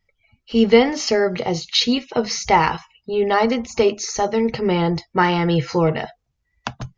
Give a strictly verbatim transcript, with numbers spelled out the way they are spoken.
He then served as Chief of Staff, United States Southern Command, Miami, Florida.